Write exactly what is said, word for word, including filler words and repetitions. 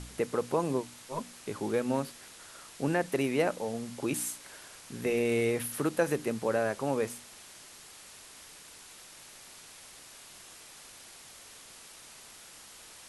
te propongo que juguemos una trivia o un quiz de frutas de temporada. ¿Cómo ves?